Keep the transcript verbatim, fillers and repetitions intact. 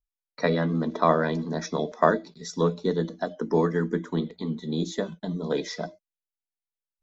Kayan Mentarang National Park is located at the border between Indonesia and Malaysia.